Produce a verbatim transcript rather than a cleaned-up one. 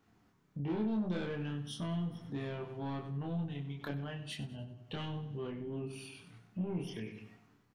During the Renaissance, there were no naming conventions and terms were used loosely.